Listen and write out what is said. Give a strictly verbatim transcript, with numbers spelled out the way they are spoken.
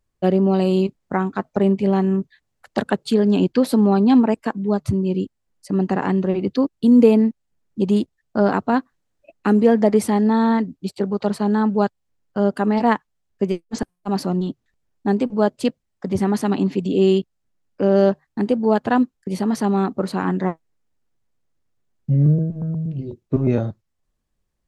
Dari mulai perangkat perintilan terkecilnya itu semuanya mereka buat sendiri. Sementara Android itu inden. Jadi eh, apa ambil dari sana distributor sana buat eh, kamera kerjasama sama Sony. Nanti buat chip kerjasama sama NVIDIA. Eh, nanti buat RAM kerjasama sama perusahaan RAM. Hmm, gitu ya.